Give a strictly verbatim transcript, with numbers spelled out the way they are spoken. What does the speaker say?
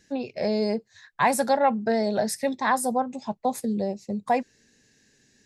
يعني آه، عايزه اجرب آه، الايس كريم بتاع عزه برضو، حطاه في ال- في القائمه.